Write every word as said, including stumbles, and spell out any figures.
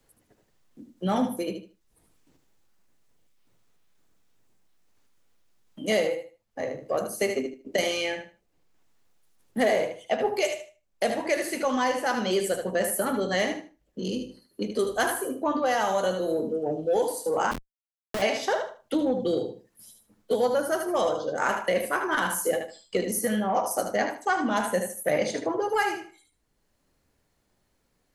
Não vê. É, é, pode ser que tenha. É, é porque é porque eles ficam mais à mesa conversando, né? E, e tudo. Assim, quando é a hora do, do almoço lá, fecha tudo. Todas as lojas, até farmácia. Que eu disse, nossa, até a farmácia se fecha quando vai.